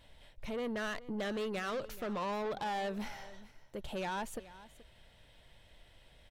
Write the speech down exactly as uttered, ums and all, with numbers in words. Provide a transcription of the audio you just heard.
kind of not numbing out from all of the chaos